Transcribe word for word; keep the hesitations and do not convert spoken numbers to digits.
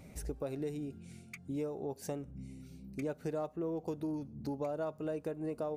इसके पहले ही ये ऑप्शन, या फिर आप लोगों को दोबारा अप्लाई करने का